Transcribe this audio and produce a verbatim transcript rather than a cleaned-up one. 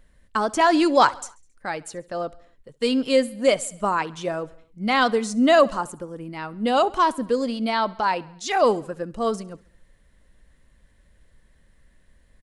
"I'll tell you what," cried Sir Philip. "The thing is this, by Jove. Now there's no possibility now, no possibility now, by Jove, of imposing a